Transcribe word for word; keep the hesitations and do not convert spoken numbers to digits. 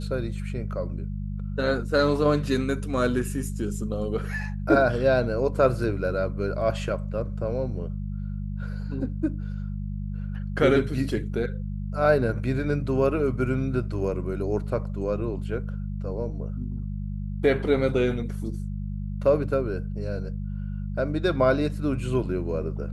vesaire hiçbir şeyin kalmıyor. Sen, sen o zaman Cennet Mahallesi istiyorsun abi. Eh, yani o tarz evler abi, böyle ahşaptan, tamam mı? Böyle bir, Karapürçek'te. aynen birinin duvarı öbürünün de duvarı, böyle ortak duvarı olacak, tamam mı? Depreme dayanıksız. Tabii tabii yani. Hem bir de maliyeti de ucuz oluyor bu arada.